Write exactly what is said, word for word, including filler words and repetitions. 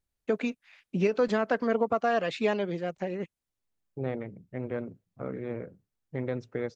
क्योंकि ये तो जहां तक मेरे को पता है रशिया ने भेजा था ये। नहीं नहीं नहीं, इंडियन, ये इंडियन स्पेस